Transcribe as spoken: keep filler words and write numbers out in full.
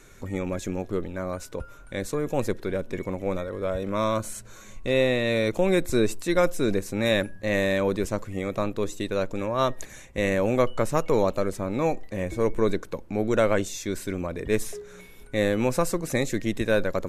作品を毎週木曜日に流すと、えー、そういうコンセプトでやっているこのコーナーでございます。えー、今月しちがつですね、えー、オーディオ作品を担当していただくのは、えー、音楽家佐藤航さんの、えー、ソロプロジェクトモグラが一周するまでです。えー、もう早速先週聞いていただいた方